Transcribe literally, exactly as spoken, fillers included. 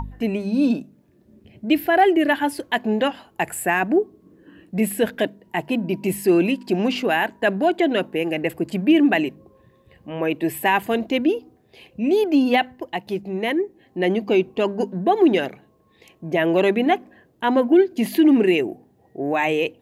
tili yii di faral di raxasu ak ndox ak saabu di sëqët ak it di tisooli ci mouchoir te boo ca noppee nga def ko ci biir mbalit moytu saafonte bi lii di yàpp ak it nen nañu koy togg ba mu ñor jàngoro bi nag amagul ci sunum réew waaye